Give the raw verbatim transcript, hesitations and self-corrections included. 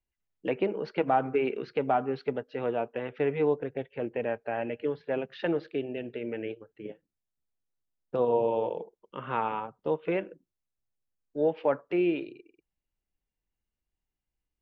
लेकिन उसके बाद भी उसके बाद भी उसके बच्चे हो जाते हैं, फिर भी वो क्रिकेट खेलते रहता है, लेकिन उस सिलेक्शन उसकी इंडियन टीम में नहीं होती है। तो हाँ, तो फिर वो फोर्टी